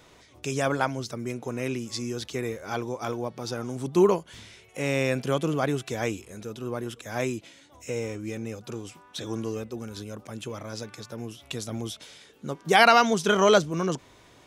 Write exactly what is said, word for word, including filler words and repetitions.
que ya hablamos también con él y si Dios quiere algo, algo va a pasar en un futuro. Eh, entre otros varios que hay, entre otros varios que hay, eh, viene otro segundo dueto con el señor Pancho Barraza que estamos, que estamos, no, ya grabamos tres rolas, pero no nos